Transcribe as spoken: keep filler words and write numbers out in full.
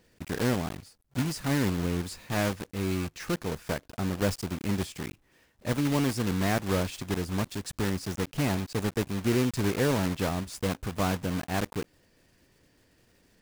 major airlines. These hiring waves have a trickle effect on the rest of the industry. Everyone is in a mad rush to get as much experience as they can so that they can get into the airline jobs that provide them adequate